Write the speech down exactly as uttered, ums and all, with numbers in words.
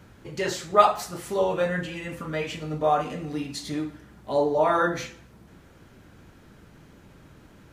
It disrupts the flow of energy and information in the body and leads to a large